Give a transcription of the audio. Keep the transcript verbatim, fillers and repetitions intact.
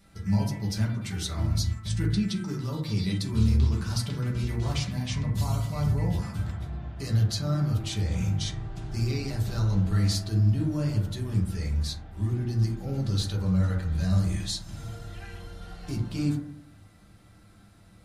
With multiple temperature zones strategically located to enable a customer to meet a Rush national product line rollout. In a time of change, the A F L embraced a new way of doing things rooted in the oldest of American values. It gave